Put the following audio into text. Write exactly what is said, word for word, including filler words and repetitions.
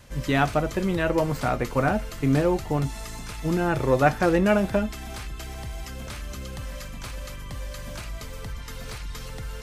Ya para terminar vamos a decorar primero con una rodaja de naranja.